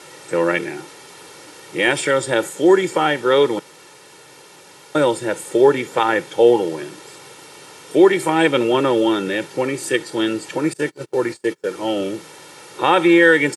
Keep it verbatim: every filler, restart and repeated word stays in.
Go right now. The Astros have forty-five road wins. The Royals have forty-five total wins. forty-five and one oh one. They have twenty-six wins. twenty-six and forty-six at home. Javier against